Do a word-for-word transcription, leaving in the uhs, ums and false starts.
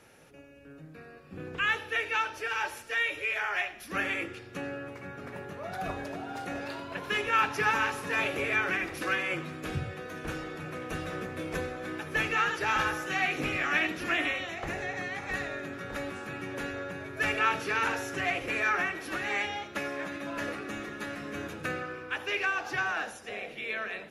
I think I'll just stay here and drink. I think I'll just stay here and drink. I think I'll just stay here and drink. I think I'll just stay here and drink. I think I'll just stay here and